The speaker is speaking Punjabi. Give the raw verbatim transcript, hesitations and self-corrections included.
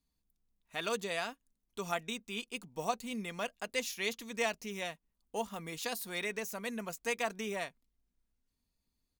ਹੈਲੋ ਜਯਾ, ਤੁਹਾਡੀ ਧੀ ਇੱਕ ਬਹੁਤ ਹੀ ਨਿਮਰ ਅਤੇ ਸ੍ਰੇਸ਼ਠ ਵਿਦਿਆਰਥੀ ਹੈ। ਉਹ ਹਮੇਸ਼ਾ ਸਵੇਰੇ ਦੇ ਸਮੇਂ ਨਮਸਤੇ ਕਰਦੀ ਹੈ।